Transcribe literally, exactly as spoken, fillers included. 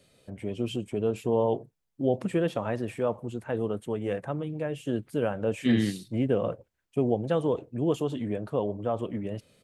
感觉就是觉得说，我不觉得小孩子需要布置太多的作业，他们应该是自然的去嗯习得。就我们叫做，如果说是语言课，我们叫做语言